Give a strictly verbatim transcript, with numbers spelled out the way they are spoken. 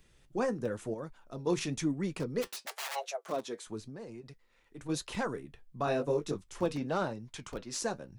When, therefore, a motion to recommit potential projects was made, it was carried by a vote of twenty-nine to twenty-seven.